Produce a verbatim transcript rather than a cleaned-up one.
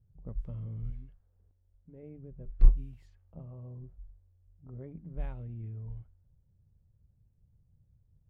microphone made with a piece of great value